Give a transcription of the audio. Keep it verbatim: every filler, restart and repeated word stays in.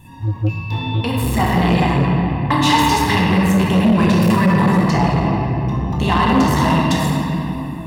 It's seven a.m. and Chester's penguins are beginning waiting for another day. The island is home to